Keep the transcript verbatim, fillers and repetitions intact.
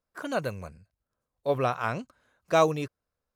खोनादोंमोन, अब्ला आं गावनि